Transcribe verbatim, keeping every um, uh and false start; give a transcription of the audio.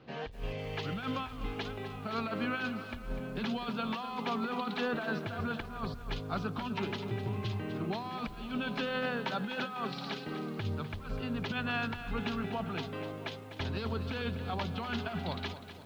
Remember, fellow Liberians, it was the love of liberty that established us as a country. It was the unity that made us the first independent African republic. And it would take our joint effort